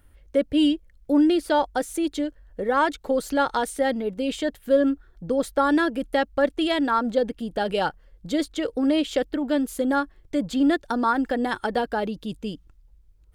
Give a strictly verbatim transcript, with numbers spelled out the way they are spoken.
ते फ्ही उन्नी सौ अस्सी च राज खोसला आसेआ निर्देशत फिल्म दोस्ताना गित्तै परतियै नामजद्द कीता गेआ, जिस च उ'नें शत्रुघ्न सिन्हा ते जीनत अमान कन्नै अदाकारी कीती।